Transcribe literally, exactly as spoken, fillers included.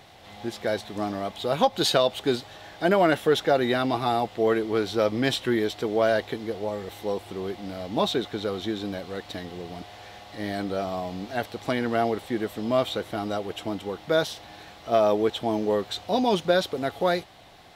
This guy's the runner-up. So I hope this helps, because I know when I first got a Yamaha outboard, it was a mystery as to why I couldn't get water to flow through it, and uh, mostly it's because I was using that rectangular one. And um, after playing around with a few different muffs, I found out which ones work best, uh, which one works almost best, but not quite.